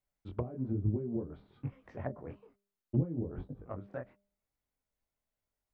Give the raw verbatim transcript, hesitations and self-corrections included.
Biden's is way worse. Exactly. Way worse. I was saying.